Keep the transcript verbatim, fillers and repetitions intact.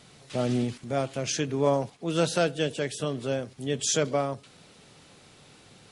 pani Beata Szydło. Uzasadniać, jak sądzę, nie trzeba.